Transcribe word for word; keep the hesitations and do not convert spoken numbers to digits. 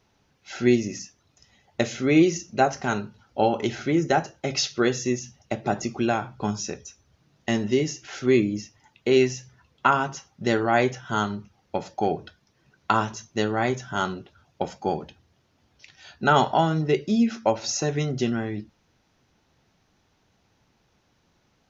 Phrases. A phrase that can or a phrase that expresses a particular concept. And this phrase is at the right hand of God. At the right hand of God. Now, on the eve of seventh of January